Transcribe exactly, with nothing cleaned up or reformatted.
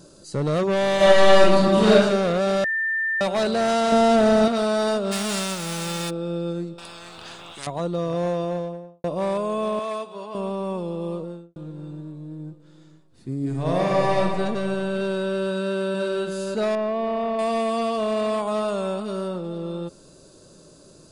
صلوات عليك وعلى آبائك في هذا الساعة